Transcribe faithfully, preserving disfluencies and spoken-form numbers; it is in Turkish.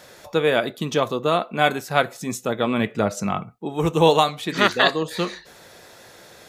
hafta veya ikinci haftada neredeyse herkesi Instagram'dan eklersin abi. Bu burada olan bir şey değil. Daha doğrusu